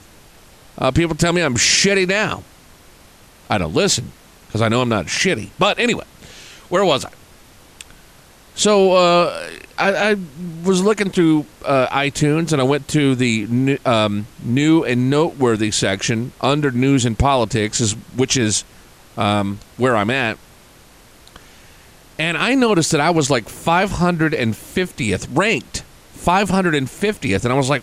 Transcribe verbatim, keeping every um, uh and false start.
Uh, people tell me I'm shitty now. I don't listen because I know I'm not shitty. But anyway, where was I? So uh, I, I was looking through uh, iTunes, and I went to the new, um, new and noteworthy section under news and politics, is, which is um, where I'm at. And I noticed that I was like five hundred fiftieth ranked, five hundred fiftieth, and I was like,